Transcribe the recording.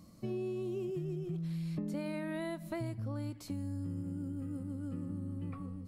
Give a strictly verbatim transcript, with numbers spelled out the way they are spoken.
Terrifically too.